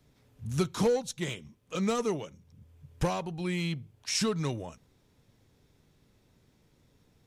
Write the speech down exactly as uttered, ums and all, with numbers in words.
The Colts game, another one. Probably shouldn't have won.